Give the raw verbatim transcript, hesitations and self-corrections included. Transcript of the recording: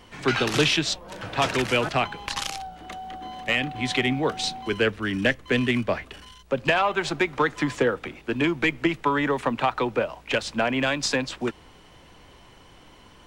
for delicious Taco Bell tacos. And he's getting worse with every neck-bending bite. But now there's a big breakthrough therapy. The new Big Beef Burrito from Taco Bell. Just ninety-nine cents with...